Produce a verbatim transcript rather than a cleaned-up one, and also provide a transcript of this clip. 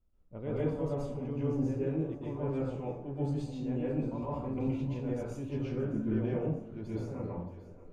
Rétroversion dionysienne et conversion augustinienne, donc itinéraire spirituel de Léon de Saint-Jean.